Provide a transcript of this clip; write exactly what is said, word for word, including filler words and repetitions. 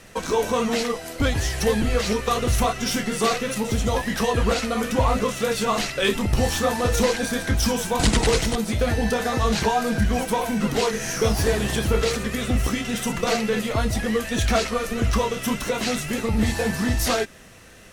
Raucher nur, Bitch, von mir wurde alles Faktische gesagt. Jetzt muss ich noch wie Kolle rappen, damit du Angriffsfläche hast. Ey, du Puff, schnapp mal Zeugnis, jetzt gibt's Schusswaffengeräusche. Man sieht deinen Untergang an Bahnen wie Luftwaffengebäude. Ganz ehrlich, es wäre besser gewesen, friedlich zu bleiben, denn die einzige Möglichkeit, Rap mit Kolle zu treffen, ist während Meet and Greet Zeit.